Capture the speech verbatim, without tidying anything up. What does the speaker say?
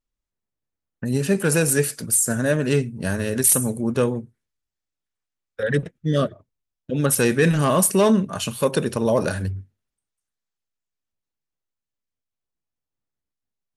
هي فكرة زي الزفت، بس هنعمل ايه يعني، لسه موجودة. وتقريبا هم هم سايبينها اصلا عشان خاطر يطلعوا الاهلي.